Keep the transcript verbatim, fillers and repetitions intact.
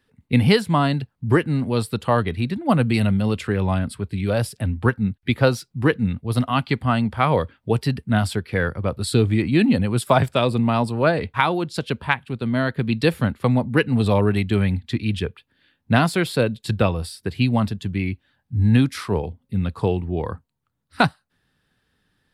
In his mind, Britain was the target. He didn't want to be in a military alliance with the U S and Britain because Britain was an occupying power. What did Nasser care about the Soviet Union? It was five thousand miles away. How would such a pact with America be different from what Britain was already doing to Egypt? Nasser said to Dulles that he wanted to be neutral in the Cold War. Ha!